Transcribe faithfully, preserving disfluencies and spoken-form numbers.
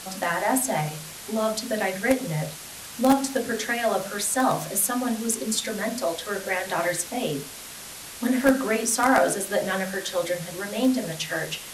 Loved that essay, loved that I'd written it, loved the portrayal of herself as someone who was instrumental to her granddaughter's faith. One of her great sorrows is that none of her children had remained in the church,